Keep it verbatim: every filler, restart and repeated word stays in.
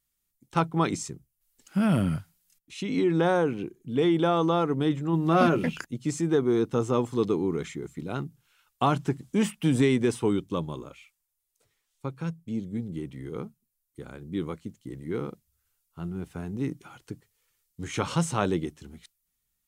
takma isim. Ha. Şiirler, Leylalar, Mecnunlar ikisi de böyle tasavvufla da uğraşıyor filan. Artık üst düzeyde soyutlamalar. Fakat bir gün geliyor, yani bir vakit geliyor, hanımefendi artık müşahhas hale getirmek.